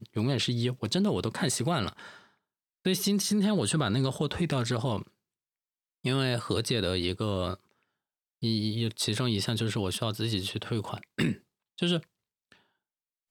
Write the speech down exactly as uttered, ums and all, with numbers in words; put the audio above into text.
永远是一，我真的我都看习惯了。所以今今天我去把那个货退掉之后，因为和解的一个一其中一项就是我需要自己去退款，就是